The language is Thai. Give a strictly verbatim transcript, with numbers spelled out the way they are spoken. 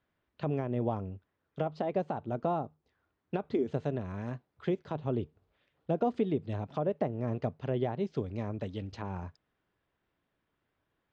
ทำงานในวังรับใช้กษัตริย์แล้วก็นับถือศาสนาคริสต์คาทอลิกแล้วก็ฟิลิปเนี่ยครับเขาได้แต่งงานกับภรรยาที่สวยงามแต่เย็นชา